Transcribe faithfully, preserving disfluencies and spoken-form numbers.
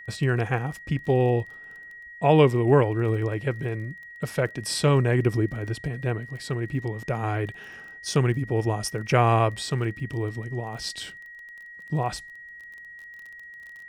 last year and a half, people all over the world really like have been affected so negatively by this pandemic. Like so many people have died, so many people have lost their jobs, so many people have like lost, lost